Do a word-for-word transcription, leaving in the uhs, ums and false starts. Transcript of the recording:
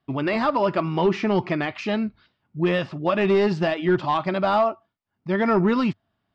when they have a, like emotional connection with what it is that you're talking about, they're going to really